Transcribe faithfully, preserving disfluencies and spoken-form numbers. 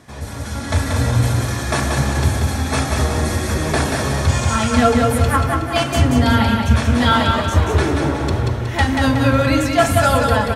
I know what's happening tonight, tonight, and the mood is just so right.